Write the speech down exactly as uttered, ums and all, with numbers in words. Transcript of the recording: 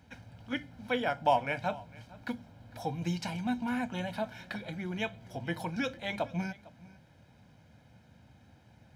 ไม่อยากบอกเลยครับคือผมดีใจมากๆเลยนะครับคือไอวิวเนี่ยผมเป็นคนเลือกเองกับมือ